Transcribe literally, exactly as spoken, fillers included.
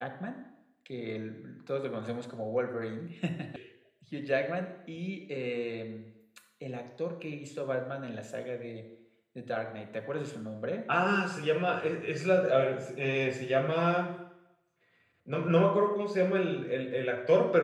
Jackman, que el, todos lo conocemos como Wolverine, Hugh Jackman, y eh, el actor que hizo Batman en la saga de, de Dark Knight. ¿Te acuerdas de su nombre? Ah, se llama, es, es la, a ver, eh, se llama, no, no me acuerdo cómo se llama el, el, el actor, pero